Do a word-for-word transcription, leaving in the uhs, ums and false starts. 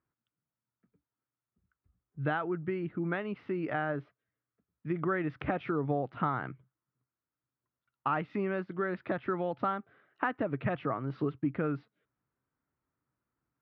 That would be who many see as the greatest catcher of all time. I see him as the greatest catcher of all time. I had to have a catcher on this list because